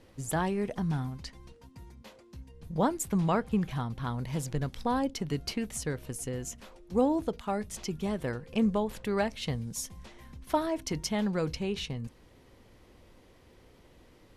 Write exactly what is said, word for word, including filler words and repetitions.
desired amount. Once the marking compound has been applied to the tooth surfaces, roll the parts together in both directions, five to ten rotations.